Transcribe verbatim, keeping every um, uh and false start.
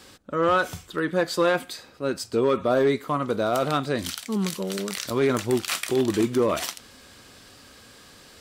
Alright, three packs left. Let's do it, baby. Connor Bedard hunting. Oh my god. Are we going to pull, pull the big guy?